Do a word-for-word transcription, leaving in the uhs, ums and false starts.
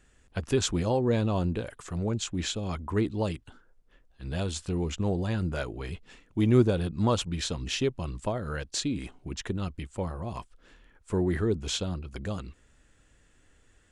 At this we all ran on deck, from whence we saw a great light, and as there was no land that way, we knew that it must be some ship on fire at sea, which could not be far off, for we heard the sound of the gun.